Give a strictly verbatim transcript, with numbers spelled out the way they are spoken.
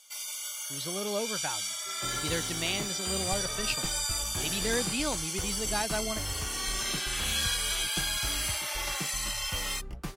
who's a little overvalued. Maybe their demand is a little artificial. Maybe they're a deal. Maybe these are the guys I want to...